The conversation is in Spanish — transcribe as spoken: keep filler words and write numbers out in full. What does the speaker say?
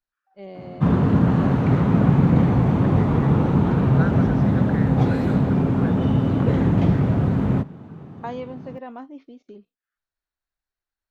Eh, Nada más sencillo que Traición de Blueprint. ah, yo pensé que era más difícil.